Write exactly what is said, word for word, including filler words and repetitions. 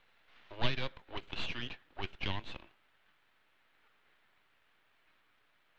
Light up with the street with Johnson.